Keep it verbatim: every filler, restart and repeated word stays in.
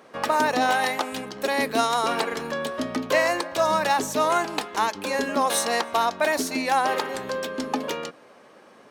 Para entregar el corazón a quien lo sepa apreciar.